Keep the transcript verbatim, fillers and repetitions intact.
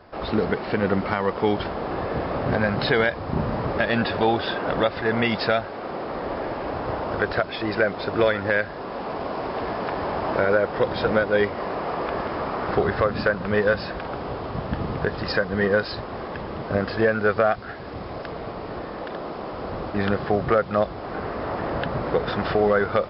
It's a little bit thinner than paracord. And then to it, at intervals, at roughly a metre, I've attached these lengths of line here. Uh, they're approximately forty-five centimetres, fifty centimetres, and to the end of that, using a full blood knot, I've got some four oh hook